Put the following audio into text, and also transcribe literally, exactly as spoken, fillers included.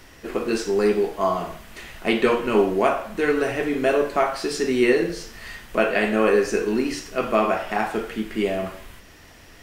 Put this label on. I don't know what their heavy metal toxicity is, but I know it is at least above a half a ppm.